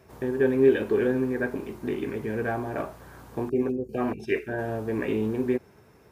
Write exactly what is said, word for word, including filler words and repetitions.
Nên cho nên người lớn tuổi rồi người ta cũng ít để ý mấy chuyện drama đó. Công ty mình toàn sếp, à, với mấy nhân viên